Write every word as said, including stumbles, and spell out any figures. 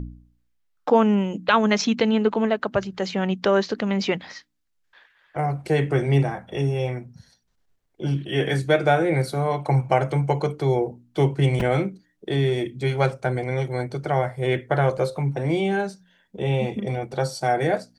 con, aún así teniendo como la capacitación y todo esto que mencionas? Ok, pues mira, eh, y- y es verdad, en eso comparto un poco tu, tu opinión. Eh, yo igual también en algún momento trabajé para otras compañías, eh, Ujú. en otras áreas.